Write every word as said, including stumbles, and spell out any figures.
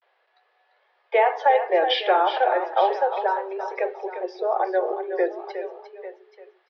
Derzeit lehrt Starke als außerplanmäßiger Professor an der Universität.